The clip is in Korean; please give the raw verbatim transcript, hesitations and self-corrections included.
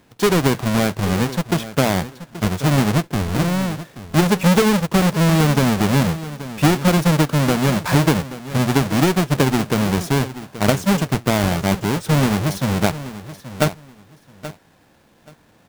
국제력을 강화할 방안을 찾고 싶다라고 설명을 했고, 이어서 김정은 북한 국무위원장에게는 비핵화를 선택한다면 밝은 중국의 미래가 기다리고 있다는 것을 알았으면 좋겠다라고 설명을 했습니다.